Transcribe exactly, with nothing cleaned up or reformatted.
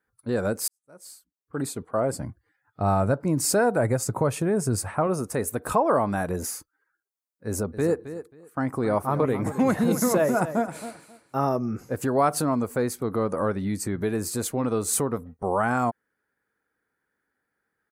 Yeah, that's that's pretty surprising. Uh, that being said, I guess the question is, is how does it taste? The color on that is is a, is bit, a bit, frankly, off-putting. I'm say, um, if you're watching on the Facebook or the, or the YouTube, it is just one of those sort of brown.